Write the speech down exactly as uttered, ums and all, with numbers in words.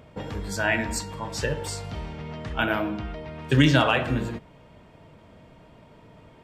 the design and some concepts. And um, the reason I like them is